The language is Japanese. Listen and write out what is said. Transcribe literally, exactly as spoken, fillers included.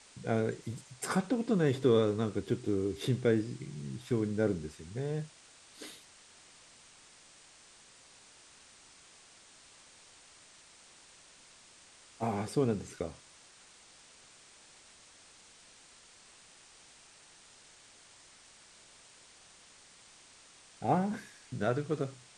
あ、い使ったことない人はなんかちょっと心配性になるんですよね。ああ、そうなんですか。ああ、なるほど。